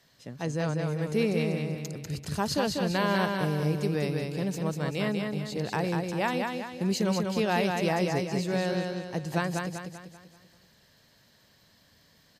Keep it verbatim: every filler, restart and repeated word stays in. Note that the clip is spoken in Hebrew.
אז זהו, אני האמתי, בפתחה של השנה הייתי בכנס מאוד מעניין של איי איי טי איי, ומי שלא מכיר, איי איי טי איי זה Israel Advanced